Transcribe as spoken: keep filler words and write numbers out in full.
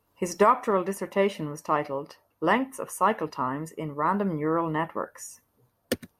His doctoral dissertation was titled "Lengths of cycle times in random neural networks".